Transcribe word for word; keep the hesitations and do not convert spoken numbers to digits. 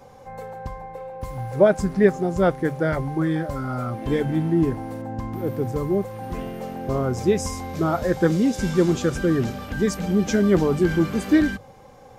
двадцать лет назад, когда мы э, приобрели этот завод, э, здесь, на этом месте, где мы сейчас стоим, здесь ничего не было. Здесь был пустырь,